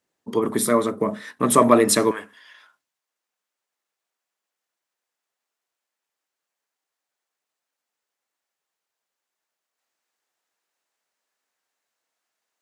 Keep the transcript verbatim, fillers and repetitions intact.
Un po' per questa cosa qua. Non so a Valencia com'è.